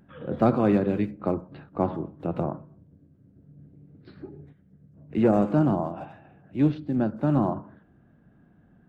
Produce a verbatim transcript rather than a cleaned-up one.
tagajärjerikkalt kasutada. Ja täna, just nimelt täna